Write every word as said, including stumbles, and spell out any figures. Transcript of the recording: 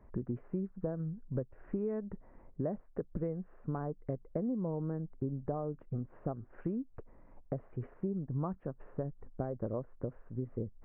to deceive them, but feared lest the prince might at any moment indulge in some freak, as he seemed much upset by the Rostovs' visit.